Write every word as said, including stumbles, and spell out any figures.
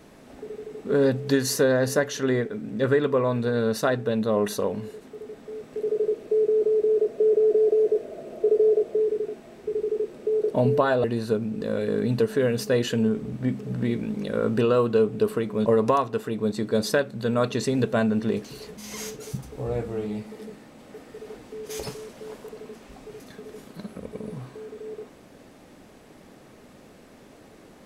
Uh, this uh, is actually available on the sideband also. On pilot is an uh, interference station be, be, uh, below the, the frequency or above the frequency. You can set the notches independently for every